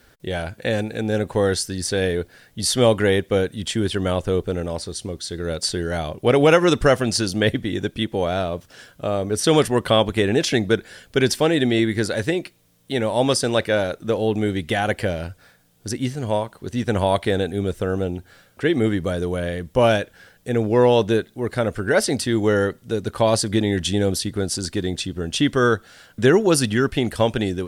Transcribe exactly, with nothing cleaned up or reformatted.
Yeah, and and then of course you say you smell great, but you chew with your mouth open and also smoke cigarettes, so you're out. What, whatever the preferences may be that people have, um, it's so much more complicated and interesting. But but it's funny to me because I think, you know, almost in like a the old movie Gattaca, was it Ethan Hawke with Ethan Hawke in it, and Uma Thurman? Great movie, by the way, but in a world that we're kind of progressing to where the, the cost of getting your genome sequence is getting cheaper and cheaper. There was a European company that